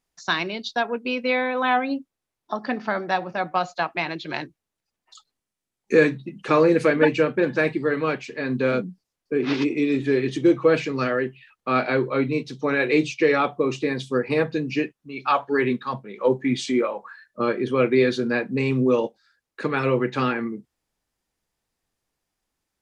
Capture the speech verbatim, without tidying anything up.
signage that would be there, Larry? I'll confirm that with our bus stop management. Uh, Colleen, if I may jump in, thank you very much. And uh, it, it is a, it's a good question, Larry. Uh, I, I need to point out H J OPCO stands for Hampton Jitney Operating Company, O P C O uh, is what it is, and that name will come out over time.